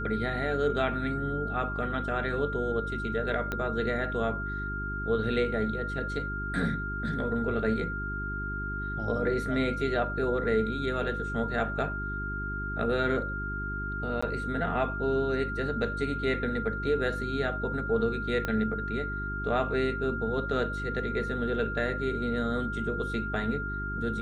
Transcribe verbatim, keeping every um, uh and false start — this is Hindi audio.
बढ़िया है। अगर गार्डनिंग आप करना चाह रहे हो तो अच्छी चीज़ है। अगर आपके पास जगह है तो आप पौधे लेके आइए अच्छे अच्छे और उनको लगाइए। और हाँ इसमें एक चीज़ आपके और रहेगी, ये वाला जो शौक है आपका, अगर अ, इसमें ना आपको एक जैसे बच्चे की केयर करनी पड़ती है वैसे ही आपको अपने पौधों की केयर करनी पड़ती है। तो आप एक बहुत अच्छे तरीके से मुझे लगता है कि इन- उन चीज़ों को सीख पाएंगे जो